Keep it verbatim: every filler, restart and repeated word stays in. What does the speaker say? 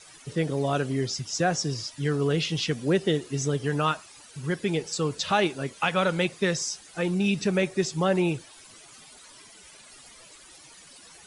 I think a lot of your success is your relationship with it is like, you're not gripping it so tight. Like, I got to make this, I need to make this money.